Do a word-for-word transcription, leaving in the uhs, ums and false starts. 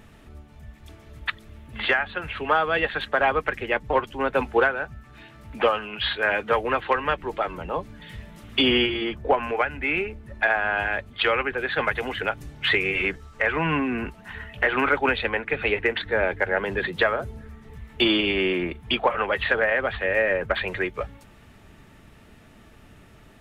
ja s'ensumava, ja s'esperava, perquè ja porto una temporada, doncs, eh, d'alguna forma apropant-me, no? I quan m'ho van dir, eh, jo la veritat és que em vaig emocionar. O sigui, és un, és un reconeixement que feia temps que, que realment desitjava, i, i quan ho vaig saber va ser, va ser increïble.